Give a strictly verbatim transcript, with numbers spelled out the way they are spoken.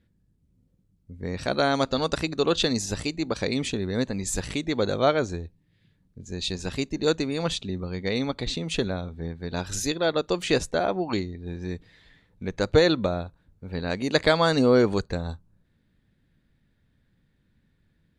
ואחד המתנות הכי גדולות שאני זכיתי בחיים שלי, באמת אני זכיתי בדבר הזה, זה שזכיתי להיות עם אמא שלי ברגעים הקשים שלה, ו- ולהחזיר לה לטוב שהיא עשתה עבורי, זה, זה, לטפל בה, ולהגיד לה כמה אני אוהב אותה.